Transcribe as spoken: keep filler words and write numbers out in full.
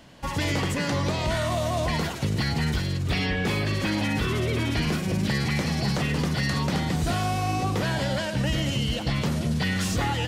Somebody let me try